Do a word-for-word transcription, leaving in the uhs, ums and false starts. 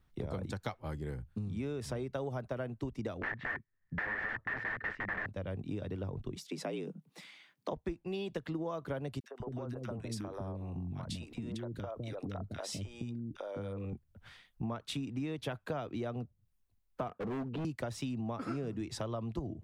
Ya, bukan cakap lah kira. Ya, saya tahu hantaran tu tidak wajib. Saya kasih hantaran ia adalah untuk isteri saya. Topik ni terkeluar kerana kita berbual tentang duit salam. Makcik dia cakap yang tak kasih, um, makcik dia cakap yang tak rugi kasih maknya duit salam tu.